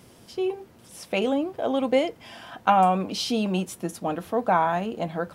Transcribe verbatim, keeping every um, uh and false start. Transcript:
she's failing a little bit. Um, she meets this wonderful guy in her